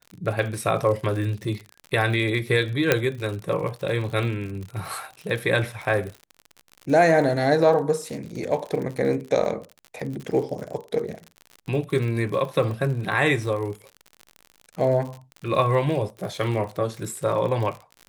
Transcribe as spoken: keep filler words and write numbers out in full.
بحب ساعات أروح مدينتي. يعني هي كبيرة جدا، أنت لو رحت أي مكان هتلاقي فيه ألف حاجة. لا يعني انا عايز اعرف بس يعني ايه اكتر مكان انت تحب تروحه يعني اكتر يعني. ممكن يبقى أكتر مكان عايز أروح اه. الأهرامات، عشان ما رحتهاش لسه ولا مرة.